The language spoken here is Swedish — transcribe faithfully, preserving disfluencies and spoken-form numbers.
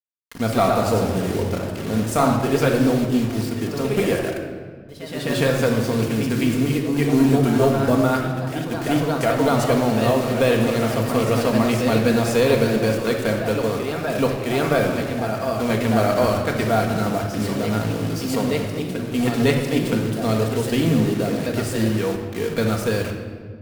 med Zlatans ålder i åter. Men samtidigt så är det någonting positivt som sker. Det känns ändå som det finns, det finns mycket, mycket ungdom att jobba med. Det prickar på ganska många av värvningarna som förra sommaren. Ismail Benazer är väl det bästa exemplet på klockren värvning. De verkligen bara ökat i världen av vattenmidlarna här under säsongen. Inget lätt likväl utan att låta in i den med Kessie och Benazer.